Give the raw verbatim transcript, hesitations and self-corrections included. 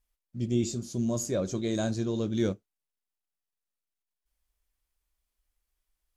bir değişim sunması ya çok eğlenceli olabiliyor.